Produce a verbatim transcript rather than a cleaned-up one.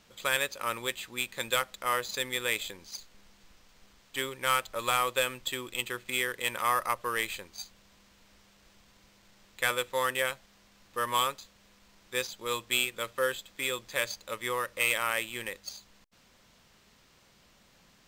the planet on which we conduct our simulations. Do not allow them to interfere in our operations. California, Vermont, this will be the first field test of your A I units.